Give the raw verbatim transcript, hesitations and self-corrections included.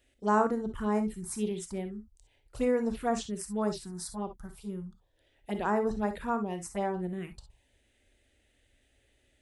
loud in the pines and cedars dim, clear in the freshness moist in the swamp perfume, and I with my comrades there in the night.